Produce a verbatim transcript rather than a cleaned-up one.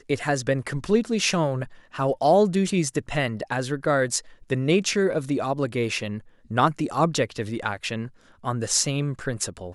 it has been completely shown how all duties depend as regards the nature of the obligation, not the object of the action, on the same principle.